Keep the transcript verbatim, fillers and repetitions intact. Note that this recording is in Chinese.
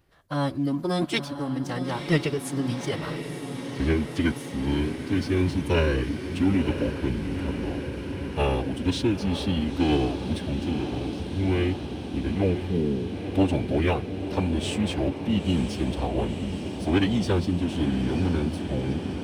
呃，你能不能具体跟我们讲讲对这个词的理解吗？首先，这个词最先是在 Julie 的博客里面看到。呃，我觉得设计是一个无穷尽的东西，因为你的用户多种多样，他们的需求必定千差万别。所谓的意向性，就是你能不能从